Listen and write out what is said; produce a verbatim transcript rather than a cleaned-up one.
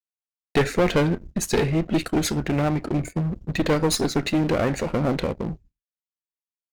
Der Vorteil ist der erheblich größere Dynamikumfang und die daraus resultierende einfache Handhabung.